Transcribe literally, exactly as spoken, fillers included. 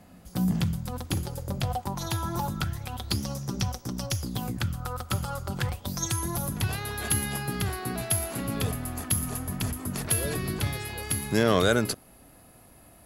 No, that entire